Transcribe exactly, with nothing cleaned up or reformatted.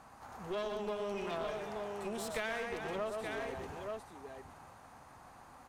well-known uh, Blue Sky. What else do you got? What else do you got?